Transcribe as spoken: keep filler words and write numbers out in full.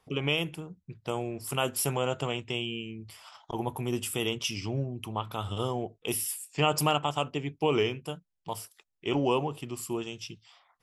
complemento. Então, final de semana também tem alguma comida diferente junto, macarrão. Esse final de semana passado teve polenta. Nossa, eu amo aqui do sul, a gente.